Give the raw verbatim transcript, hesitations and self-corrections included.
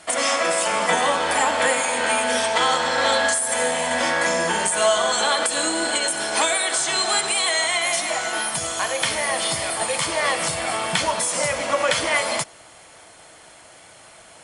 I can't, whoops, here we go again.